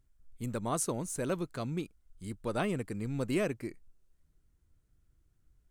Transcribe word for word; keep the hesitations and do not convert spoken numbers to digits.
இந்த மாசம் செலவு கம்மி, இப்ப தான் எனக்கு நிம்மதியா இருக்கு.